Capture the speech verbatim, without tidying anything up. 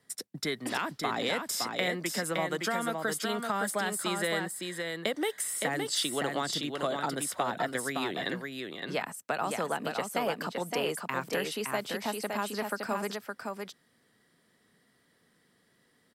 did not did buy, not it. buy it. And because of and all the drama all Christine, the drama caused, Christine last, caused season, last season, it makes sense it makes she wouldn't sense want to be put on the spot at the reunion. At the reunion. Yes, but also yes, let me just say, a couple days after she said she tested positive for COVID,